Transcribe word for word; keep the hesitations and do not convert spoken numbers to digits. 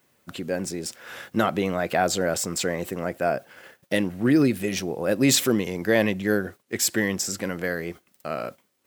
Cubensis, not being like Azurescence or anything like that, and really visual, at least for me. And granted, your experience is going to vary uh,